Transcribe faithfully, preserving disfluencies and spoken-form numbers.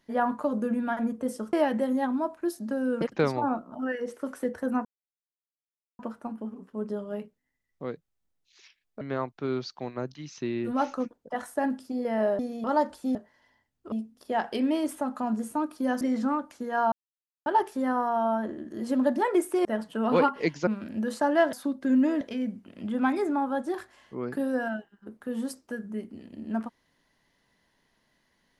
Il y a encore de l'humanité sur Terre. Et, euh, derrière moi, plus de... Exactement. Franchement, ouais, je trouve que c'est très important pour, pour dire vrai. Ouais. Mais un peu ce qu'on a dit, c'est Moi, comme personne qui, euh, qui- voilà, qui, qui a aimé cinquante-dix ans, qui a les gens, qui a... Voilà, qui a... J'aimerais bien laisser, tu ouais, vois, exact. de chaleur soutenue et d'humanisme, on va dire, Ouais. que, euh, que juste des- n'importe